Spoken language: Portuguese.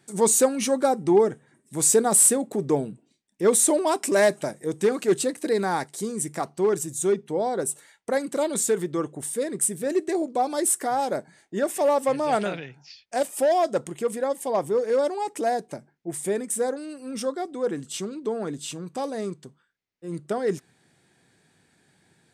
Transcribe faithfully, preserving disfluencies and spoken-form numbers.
Você é um jogador, você nasceu com o dom. Eu sou um atleta, eu, tenho que, eu tinha que treinar quinze, quatorze, dezoito horas para entrar no servidor com o Fênix e ver ele derrubar mais cara. E eu falava, mano, é foda, porque eu virava e falava, eu, eu era um atleta, o Fênix era um, um jogador, ele tinha um dom, ele tinha um talento. Então ele...